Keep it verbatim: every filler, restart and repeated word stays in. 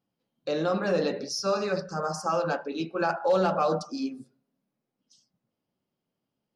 El nombre del episodio está basado en la película All About Eve.